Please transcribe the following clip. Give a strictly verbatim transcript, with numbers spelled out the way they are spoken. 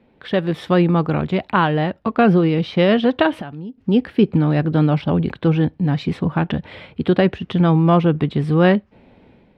krzewy w swoim ogrodzie, ale okazuje się, że czasami nie kwitną, jak donoszą niektórzy nasi słuchacze. I tutaj przyczyną może być złe